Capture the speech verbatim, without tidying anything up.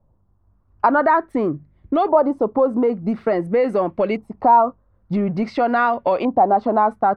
Another thing, nobody suppose make difference based on political, jurisdictional or international status.